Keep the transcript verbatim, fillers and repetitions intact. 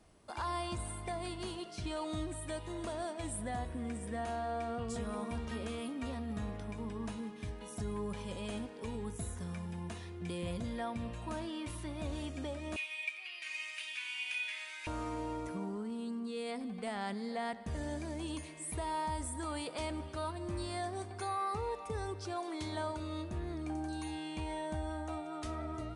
Ai xây trong giấc mơ dạt dào cho thế nhân thôi, dù hết u sầu để lòng quay về bên. Thôi nhé Đà Lạt ơi, xa rồi em có nhớ có thương trong lòng.